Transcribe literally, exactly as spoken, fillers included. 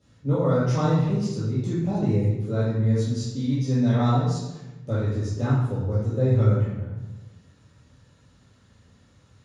Nora tried hastily to palliate Vladimir's misdeeds in their eyes, but it is doubtful whether they heard her.